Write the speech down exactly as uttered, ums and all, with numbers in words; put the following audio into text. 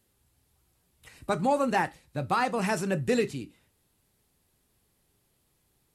But more than that, the Bible has an ability